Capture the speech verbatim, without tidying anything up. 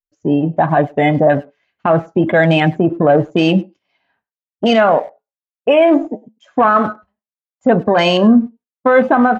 the husband of House Speaker Nancy Pelosi. You know, is Trump to blame for some of